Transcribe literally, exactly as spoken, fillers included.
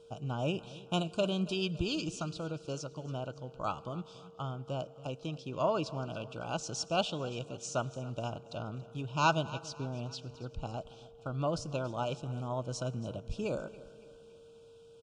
at night, and it could indeed be some sort of physical medical problem um, that I think you always want to address, especially if it's something that um, you haven't experienced with your pet for most of their life and then all of a sudden it appeared.